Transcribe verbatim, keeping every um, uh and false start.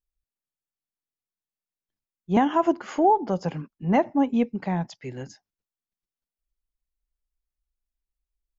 Hja hawwe it gefoel dat er net mei iepen kaart spilet.